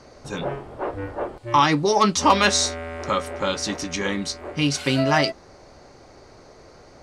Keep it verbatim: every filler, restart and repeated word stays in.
I want Thomas, puffed Percy to James. He's been late.